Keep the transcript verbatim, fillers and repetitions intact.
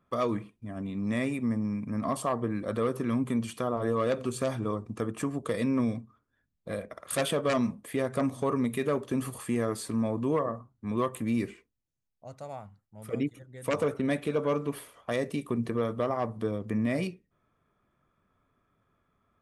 قوي يعني الناي من من اصعب الادوات اللي ممكن تشتغل عليها. ويبدو سهل، هو انت بتشوفه كأنه آه، خشبة فيها كام خرم كده وبتنفخ فيها، بس الموضوع موضوع كبير. اه طبعا موضوع فدي كبير جدا. فترة ما كده برضو في حياتي كنت ب- بلعب بالناي.